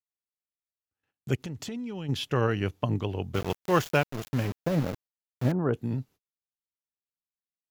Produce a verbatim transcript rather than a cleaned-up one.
The continuing story of Bungalow Bill, of course, that was made famous and written